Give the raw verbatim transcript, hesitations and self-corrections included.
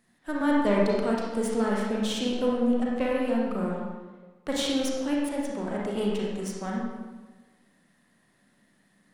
Her mother departed this life when she only a very young girl, but she was quite sensible at the age of this one.